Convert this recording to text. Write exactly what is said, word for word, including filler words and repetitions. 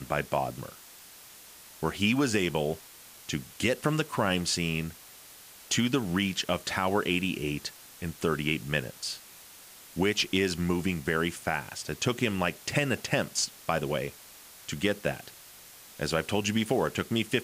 by Bodmer, where he was able to get from the crime scene to the reach of Tower eighty-eight in thirty-eight minutes, which is moving very fast. It took him like ten attempts, by the way, to get that. As I've told you before, it took me fifteen